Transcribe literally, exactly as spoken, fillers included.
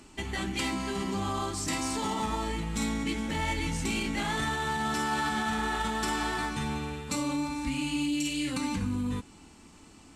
También tu voz es hoy mi felicidad. Confío yo.